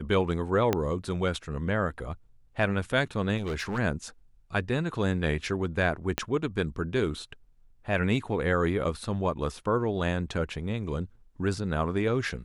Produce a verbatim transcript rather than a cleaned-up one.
The building of railroads in Western America had an effect on English rents, identical in nature with that which would have been produced had an equal area of somewhat less fertile land touching England risen out of the ocean.